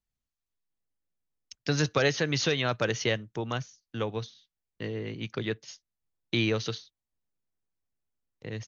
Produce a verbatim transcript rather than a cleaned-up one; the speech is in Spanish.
Entonces, por eso en mi sueño aparecían pumas, lobos, eh, y coyotes y osos.